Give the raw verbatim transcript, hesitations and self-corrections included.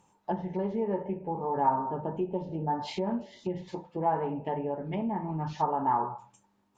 Església de tipus rural, de petites dimensions i estructurada interiorment en una sola nau.